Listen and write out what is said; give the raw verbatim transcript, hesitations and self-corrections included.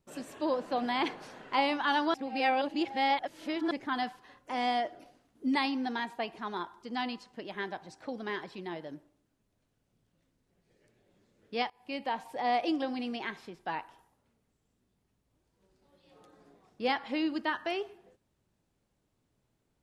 Some sports on there, um, and I want to be able to kind of uh, name them as they come up. No need to put your hand up, just call them out as you know them. Yep, good. That's uh, England winning the Ashes back. Yep, who would that be?